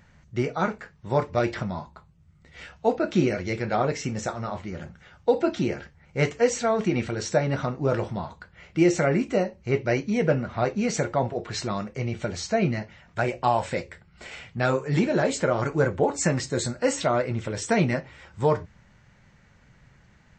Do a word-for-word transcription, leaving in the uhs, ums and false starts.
Die ark word buitgemaak. Op 'n keer, jy kan dadelik sien is 'n ander afdeling. Op 'n keer het Israel teen die Filistyne gaan oorlog maak. Die Israeliete het by Eben Haeser kamp opgeslaan en die Filistyne by Afek. Nou, liewe luisteraar, oor botsings tussen Israel en die Filistyne word